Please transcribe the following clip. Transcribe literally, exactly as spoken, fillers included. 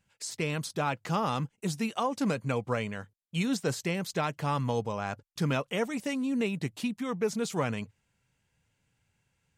Stamps dot com is the ultimate no-brainer. Use the Stamps dot com mobile app to mail everything you need to keep your business running